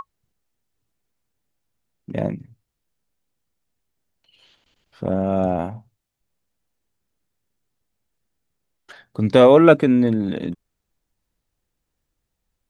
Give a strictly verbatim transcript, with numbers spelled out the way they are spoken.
يعني. فكنت اقول لك ان ال...